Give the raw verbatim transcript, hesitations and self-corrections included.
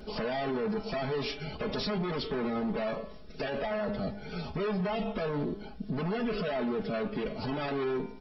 ख्याल और जो ख्वाहिश और तसव्वुर इस प्रोग्राम का तय पाया था, वो इस बात पर बुनियादी ख्याल ये था कि हमारे